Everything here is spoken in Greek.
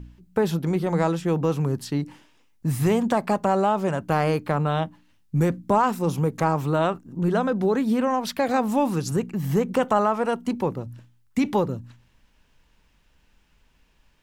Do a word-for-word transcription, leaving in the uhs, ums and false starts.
πες ότι με είχε μεγαλώσει ο μπαμπάς μου έτσι, δεν τα καταλάβαινα, τα έκανα με πάθος, με καύλα, μιλάμε μπορεί γύρω να σκάγα βόβες, δεν, δεν καταλάβαινα τίποτα, τίποτα.